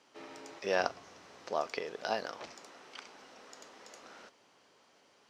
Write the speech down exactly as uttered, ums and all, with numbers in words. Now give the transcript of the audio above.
Yeah, blockade. I know.